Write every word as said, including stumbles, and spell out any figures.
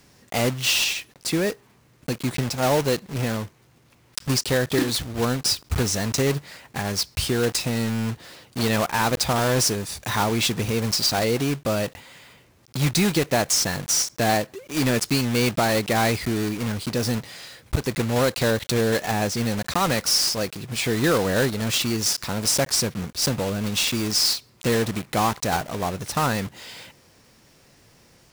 edge to it. Like, you can tell that, you know, these characters weren't presented as Puritan, you know, avatars of how we should behave in society, but you do get that sense that, you know, it's being made by a guy who, you know, he doesn't put the Gamora character as, you know, in the comics, like I'm sure you're aware, you know, she is kind of a sex symbol. I mean, she's there to be gawked at a lot of the time.